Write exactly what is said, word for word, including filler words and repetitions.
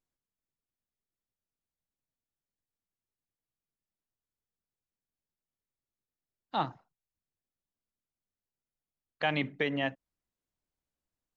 Ah, cani impegnativi.